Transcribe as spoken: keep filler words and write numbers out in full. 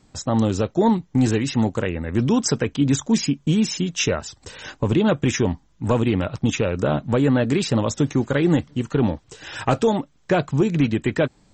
основной закон независимой Украины. Ведутся такие дискуссии и сейчас. Во время, причем во время, отмечаю, да, военной агрессии на востоке Украины и в Крыму. О том, как выглядит и как